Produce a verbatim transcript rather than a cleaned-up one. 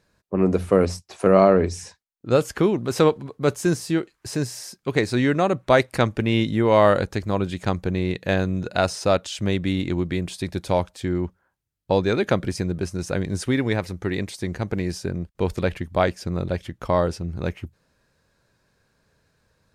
one of the first Ferraris. That's cool. But so, but since you're since okay, so you're not a bike company, you are a technology company, and as such, maybe it would be interesting to talk to all the other companies in the business. I mean, in Sweden, we have some pretty interesting companies in both electric bikes and electric cars and electric.